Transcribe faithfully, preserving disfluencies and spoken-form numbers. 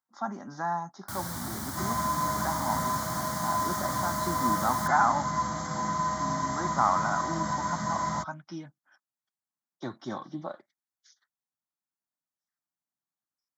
phát hiện ra, chứ không để những cái lúc người ta hỏi à, ơ tại sao chưa gửi báo cáo, mới bảo là u khó khăn nọ khó khăn kia, kiểu kiểu như vậy.